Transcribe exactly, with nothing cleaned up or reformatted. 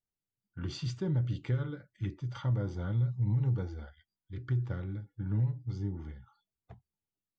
Le système apical est tétrabasal ou monobasal, les pétales longs et ouverts.